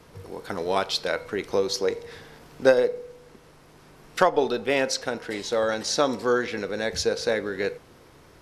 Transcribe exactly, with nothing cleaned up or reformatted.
we'll kind of watch that pretty closely. The troubled advanced countries are in some version of an excess aggregate